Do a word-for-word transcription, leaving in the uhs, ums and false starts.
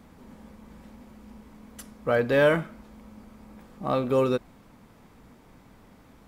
right there. I'll go to the